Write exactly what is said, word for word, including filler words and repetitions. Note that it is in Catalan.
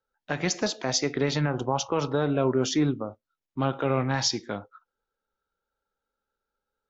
Aquesta espècie creix en els boscos de laurisilva macronèsica.